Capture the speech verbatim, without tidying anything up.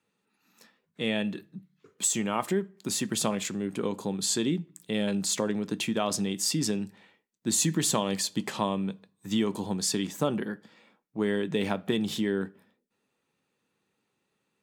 And soon after, the Supersonics were moved to Oklahoma City, and starting with the two thousand eight season, the Supersonics become the Oklahoma City Thunder, where they have been here